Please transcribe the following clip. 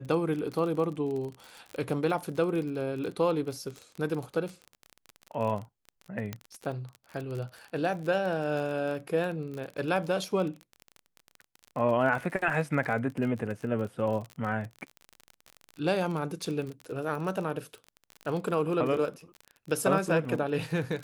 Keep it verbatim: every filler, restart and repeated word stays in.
الدوري الإيطالي برضو، كان بيلعب في الدوري ال- الإيطالي بس في نادي مختلف. اه ايوه. استنى، حلو ده. اللاعب ده كان اللاعب ده أشول. اه انا على فكره انا حاسس انك عديت ليميت الاسئله، بس اه معاك. لا يا عم، ما عدتش الليمت، انا عامة عرفته. انا ممكن اقوله لك خلاص. دلوقتي بس انا خلاص عايز ماشي. اكد عليه.